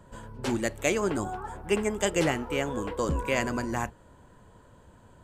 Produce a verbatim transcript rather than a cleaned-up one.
Gulat kayo no? Ganyan kagalante ang Munton, kaya naman lahat